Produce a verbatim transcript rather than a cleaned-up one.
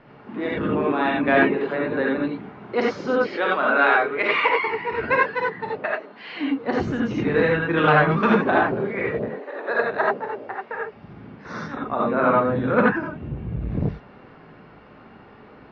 पेट्रोलको माया गाडी छैन तर पनि यसो छिटो भएर आएको के यसो छिटो यतातिर लाग्नु आएको के हल्का रमाइलो